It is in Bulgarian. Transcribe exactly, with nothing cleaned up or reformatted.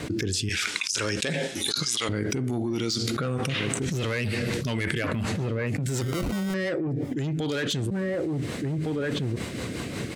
Терзиев. Здравейте. Здравейте, благодаря за поканата. Здравей, много ми е приятно. Здравей. Да започнем от един по-далечен въпрос. От един по-далечен въпрос.